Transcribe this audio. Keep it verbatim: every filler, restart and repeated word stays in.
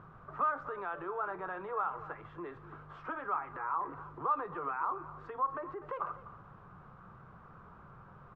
First thing I do when I get a new Alsatian is strip it right down, rummage around, see what makes it tick.